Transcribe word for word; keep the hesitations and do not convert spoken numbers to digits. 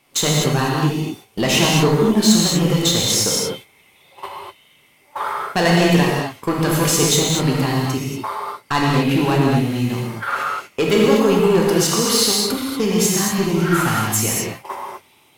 cento valli lasciando una sola via d'accesso. Palamietra conta forse cento abitanti, anime più, anime meno, ed è il luogo in cui ho trascorso tutte le estati dell'infanzia.